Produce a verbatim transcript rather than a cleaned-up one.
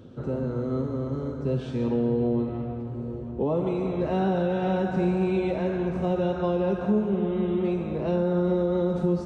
تنتشرون ومن آياته أن خلق لكم من أنفسكم